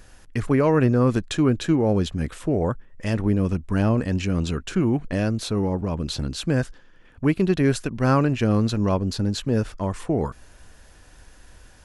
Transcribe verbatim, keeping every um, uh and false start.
If we already know that two and two always make four, and we know that Brown and Jones are two, and so are Robinson and Smith, we can deduce that Brown and Jones and Robinson and Smith are four.